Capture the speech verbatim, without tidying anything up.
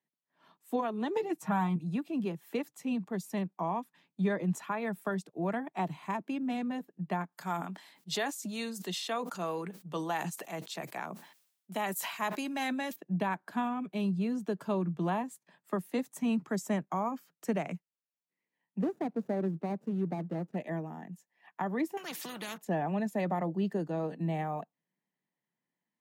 For a limited time, you can get fifteen percent off your entire first order at happy mammoth dot com. Just use the show code BLESSED at checkout. That's happy mammoth dot com and use the code BLESSED for fifteen percent off today. This episode is brought to you by Delta Airlines. I recently flew Delta, I want to say about a week ago now.